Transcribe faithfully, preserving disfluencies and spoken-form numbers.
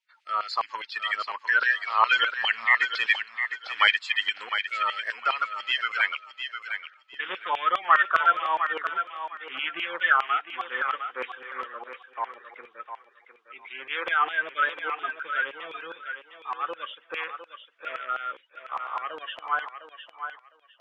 സംഭവിച്ചിരിക്കുന്നത്. ഒട്ടേറെ ആളുകൾ മണ്ണിടിച്ചിലിൽ മരിച്ചിരിക്കുന്നു. എന്താണ് പുതിയ വിവരങ്ങൾ? പുതിയ വിവരങ്ങൾ ഇതിലേക്ക് ഓരോ മഴക്കാലമാവുമ്പോഴും ഭീതിയോടെയാണ് മലയോര പ്രദേശങ്ങളിലുള്ളവർ താമസിക്കുന്നത്. ഈ ഭീതിയോടെയാണ് എന്ന് പറയുമ്പോൾ നമുക്ക് കഴിഞ്ഞ ഒരു ആറ് വർഷത്തെ ആറ് വർഷമായി ആറ് വർഷമായി